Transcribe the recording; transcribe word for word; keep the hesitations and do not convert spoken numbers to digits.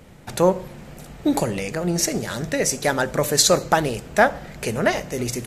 Un collega, un insegnante, si chiama il professor Panetta, che non è dell'istituto